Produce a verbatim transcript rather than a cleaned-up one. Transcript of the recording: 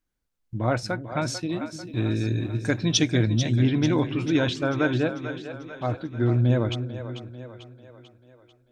Bağırsak kanseri e, dikkatini çekerim. Yani yirmili otuzlu yaşlarda bile artık görülmeye başladı.